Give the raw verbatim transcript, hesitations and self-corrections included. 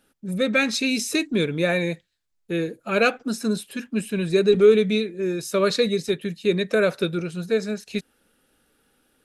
Ve ben şey hissetmiyorum yani, e, Arap mısınız, Türk müsünüz ya da böyle bir e, savaşa girse Türkiye ne tarafta durursunuz derseniz